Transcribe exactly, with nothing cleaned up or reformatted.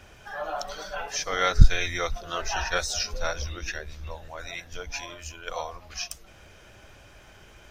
شاید خیلیاتون هم شکستشو تجربه کردین و اومدین اینجا که یه جورایی آروم بشین.